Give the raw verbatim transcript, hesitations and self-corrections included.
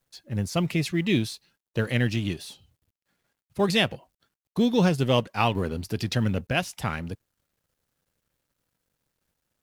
and in some cases reduce their energy use. For example, Google has developed algorithms that determine the best time the